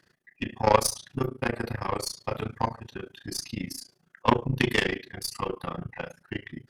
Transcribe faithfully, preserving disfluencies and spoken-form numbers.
He paused, looked back at the house, but then pocketed his keys, opened the gate, and strode down the path quickly.